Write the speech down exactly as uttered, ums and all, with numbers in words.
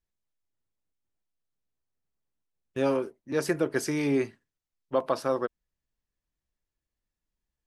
Yo, yo siento que sí va a pasar.